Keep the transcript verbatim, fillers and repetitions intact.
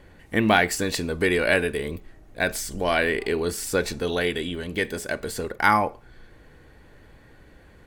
and by extension, the video editing. That's why it was such a delay to even get this episode out.